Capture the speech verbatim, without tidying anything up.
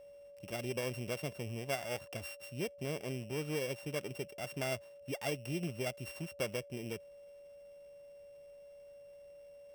die gerade hier bei uns in Deutschlandfunk Nova auch gastiert, ne? Und Boso schildert uns jetzt erstmal, wie allgegenwärtig Fußballwetten in der